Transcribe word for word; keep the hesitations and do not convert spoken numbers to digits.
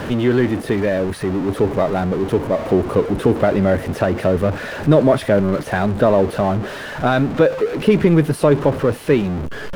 I mean, you alluded to there, obviously, we'll talk about Lambert, we'll talk about Paul Cook, we'll talk about the American Takeover. Not much going on at Town, dull old time. Um, but keeping with the soap opera theme,